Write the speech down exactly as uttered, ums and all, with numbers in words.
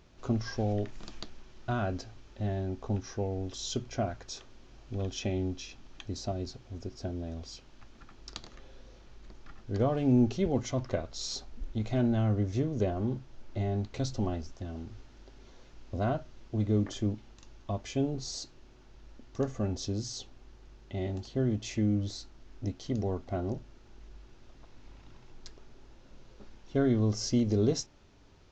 control add and control subtract will change the size of the thumbnails. Regarding keyboard shortcuts, you can now review them and customize them. For that, we go to Options, Preferences, and here you choose the keyboard panel. Here you will see the list